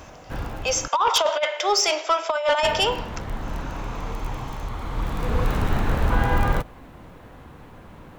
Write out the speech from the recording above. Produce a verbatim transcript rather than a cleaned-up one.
Is all chocolate too sinful for your liking?